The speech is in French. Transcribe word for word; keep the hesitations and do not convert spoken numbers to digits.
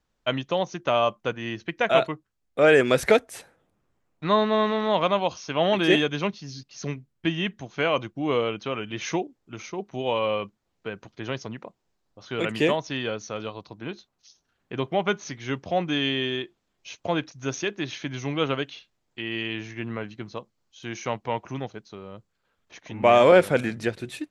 À mi-temps, tu sais, t'as, t'as des spectacles un Ah, peu. ouais, les mascottes. Non, non, non, non, rien à voir. C'est vraiment les, il y a Ok. des gens qui, qui sont payés pour faire, du coup, euh, tu vois, les shows, le show pour, euh, ben, pour que les gens ils s'ennuient pas. Parce que la Ok. mi-temps, c'est, euh, ça dure trente minutes. Et donc moi, en fait, c'est que je prends des, je prends des petites assiettes et je fais des jonglages avec. Et je gagne ma vie comme ça. C'est- Je suis un peu un clown, en fait. euh, Je suis qu'une Bah merde. ouais, euh, fallait le dire tout de suite.